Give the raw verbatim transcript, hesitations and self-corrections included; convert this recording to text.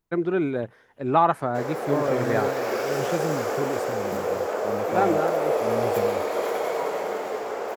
دول ال اللي أعرف أجيب فيهم آه، خير يعني يعني. مش لازم تقول اسم ال لأ المكان ما مش